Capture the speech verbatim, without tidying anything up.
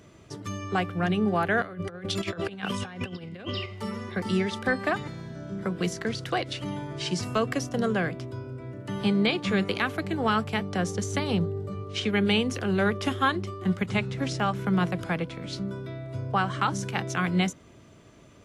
like running water or birds chirping outside the window. Her ears perk up, her whiskers twitch. She's focused and alert. In nature, the African wildcat does the same. She remains alert to hunt and protect herself from other predators. While house cats aren't necessarily